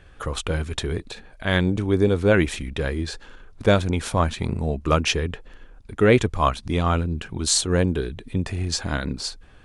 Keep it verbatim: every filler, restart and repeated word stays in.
crossed over to it, and within a very few days, without any fighting or bloodshed, the greater part of the island was surrendered into his hands.